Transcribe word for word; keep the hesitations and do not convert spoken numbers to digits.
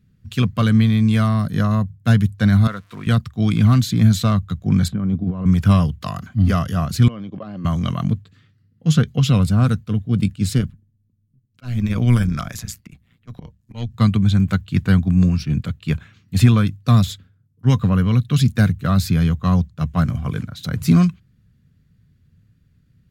kilpaileminen ja, ja päivittäinen harjoittelu jatkuu ihan siihen saakka, kunnes ne on niin kuin valmiit hautaan. Mm. Ja, ja silloin on niin kuin vähemmän ongelmaa, mutta osa, osalla se harjoittelu kuitenkin se vähenee olennaisesti, joko loukkaantumisen takia tai jonkun muun syyn takia. Ja silloin taas ruokavalio voi olla tosi tärkeä asia, joka auttaa painonhallinnassa. Et siinä on